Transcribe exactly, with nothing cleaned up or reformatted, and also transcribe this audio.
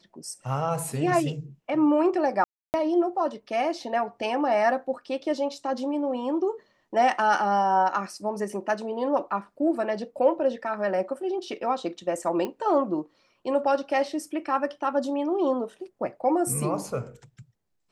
elétricos. Ah, E sim, aí sim. é muito legal. E aí no podcast, né, o tema era por que que a gente está diminuindo, né, a, a- a- vamos dizer assim, está diminuindo a curva, né, de compra de carro elétrico. Eu falei, gente, eu achei que tivesse aumentando. E no podcast eu explicava que estava diminuindo. Eu falei, ué, como assim? Nossa.